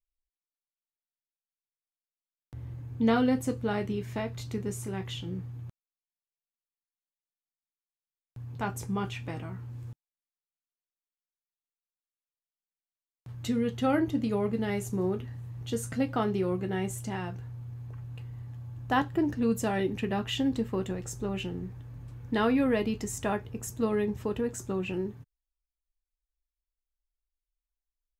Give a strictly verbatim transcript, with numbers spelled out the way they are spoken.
Now let's apply the effect to the selection. That's much better. To return to the Organize mode, just click on the Organize tab. That concludes our introduction to Photo Explosion. Now you're ready to start exploring Photo Explosion